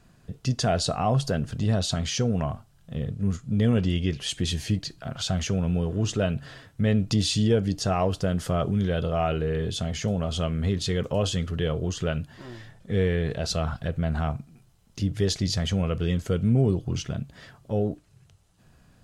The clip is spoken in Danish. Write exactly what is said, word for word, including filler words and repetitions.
de tager altså afstand for de her sanktioner. Nu nævner de ikke specifikt sanktioner mod Rusland, men de siger, at vi tager afstand fra unilaterale sanktioner, som helt sikkert også inkluderer Rusland. Mm. Øh, altså, at man har de vestlige sanktioner, der er blevet indført mod Rusland. Og